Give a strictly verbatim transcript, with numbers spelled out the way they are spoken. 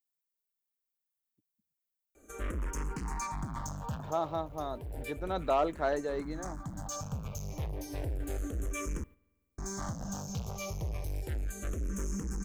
हाँ हाँ हाँ, जितना दाल खाई जाएगी ना।